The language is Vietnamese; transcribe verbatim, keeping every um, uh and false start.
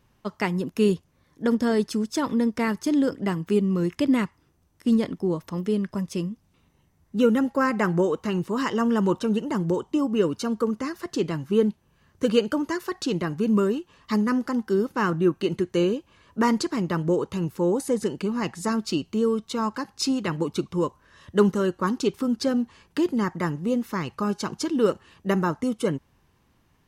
cả nhiệm kỳ, đồng thời chú trọng nâng cao chất lượng đảng viên mới kết nạp. Ghi nhận của phóng viên Quang Chính. Nhiều năm qua, Đảng bộ thành phố Hạ Long là một trong những đảng bộ tiêu biểu trong công tác phát triển đảng viên. Thực hiện công tác phát triển đảng viên mới, hàng năm căn cứ vào điều kiện thực tế, Ban chấp hành Đảng bộ thành phố xây dựng kế hoạch giao chỉ tiêu cho các chi đảng bộ trực thuộc, đồng thời quán triệt phương châm kết nạp đảng viên phải coi trọng chất lượng, đảm bảo tiêu chuẩn.